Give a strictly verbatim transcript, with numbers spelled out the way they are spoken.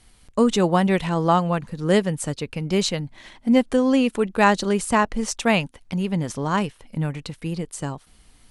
Ojo wondered how long one could live in such a condition, and if the leaf would gradually sap his strength and even his life in order to feed itself.